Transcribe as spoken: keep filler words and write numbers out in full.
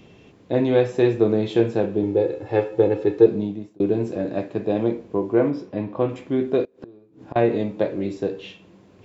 N U S says donations have been have benefited needy students and academic programmes and contributed to high impact research